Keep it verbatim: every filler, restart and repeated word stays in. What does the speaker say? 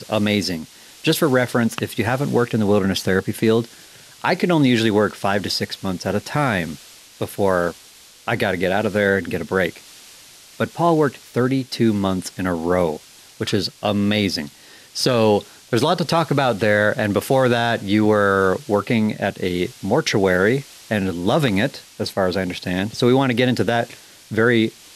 amazing. Just for reference, if you haven't worked in the wilderness therapy field, I can only usually work five to six months at a time before I got to get out of there and get a break. But Paul worked thirty-two months in a row, which is amazing. So there's a lot to talk about there. And before that, you were working at a mortuary and loving it, as far as I understand. So we want to get into that very